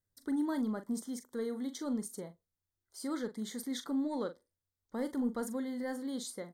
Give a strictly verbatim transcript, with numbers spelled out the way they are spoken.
с пониманием отнеслись к твоей увлеченности. Все же ты еще слишком молод, поэтому и позволили развлечься.